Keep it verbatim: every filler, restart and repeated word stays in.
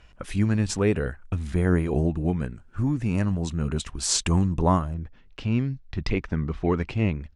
A few minutes later, a very old woman, who the animals noticed was stone blind, came to take them before the king.